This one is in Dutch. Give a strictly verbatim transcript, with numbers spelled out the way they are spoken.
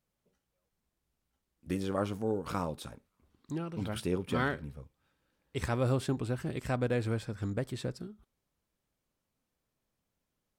Dit is waar ze voor gehaald zijn. Ja, dat is om te presteren op Champions League niveau. Ik ga wel heel simpel zeggen. Ik ga bij deze wedstrijd geen bedje zetten.